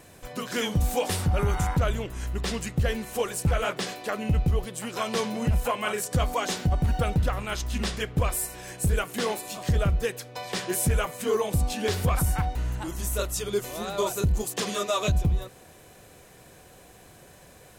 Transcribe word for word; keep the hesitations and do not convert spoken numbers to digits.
Degré ou de force, la loi du talion ne conduit qu'à une folle escalade. Car nul ne peut réduire un homme ou une femme à l'esclavage. Un putain de carnage qui nous dépasse. C'est la violence qui crée la dette, et c'est la violence qui l'efface. Le vice attire les foules dans cette course que rien n'arrête.